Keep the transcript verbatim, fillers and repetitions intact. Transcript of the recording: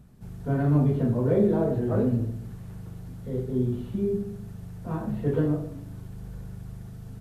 Κανέναν Μπολέιλα, δηλαδή, ici, ah, c'est un